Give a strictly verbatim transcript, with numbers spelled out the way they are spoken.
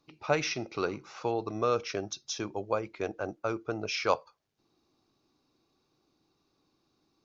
patiently for the merchant to awaken and open the shop.